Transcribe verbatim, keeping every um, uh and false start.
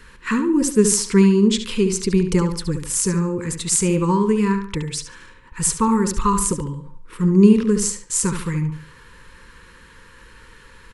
How was this strange case to be dealt with so as to save all the actors, as far as possible, from needless suffering?